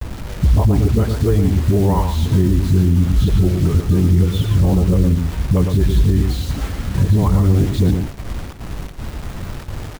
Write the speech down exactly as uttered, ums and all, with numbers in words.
I think the best thing for us is the support thing that's kind of um, noticed. It's, it's like having an accent.